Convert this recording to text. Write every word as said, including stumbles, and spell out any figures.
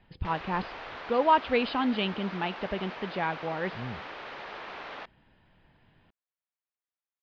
this podcast, go watch Rayshon Jenkins mic'd up against the Jaguars. Mm.